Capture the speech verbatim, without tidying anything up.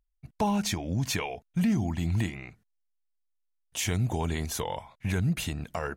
八九五九六零零。全国连锁人品耳